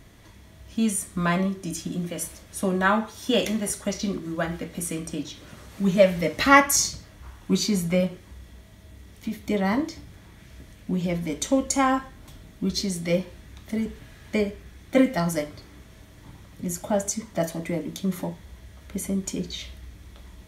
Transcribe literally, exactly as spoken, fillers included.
His money did he invest? So now here in this question, we want the percentage. We have the part, which is the fifty rand. We have the total, which is the three the three thousand. Is equal to, that's what we are looking for, percentage.